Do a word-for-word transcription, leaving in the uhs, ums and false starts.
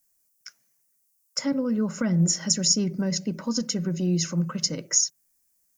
Tell All Your Friends has received mostly positive reviews from critics.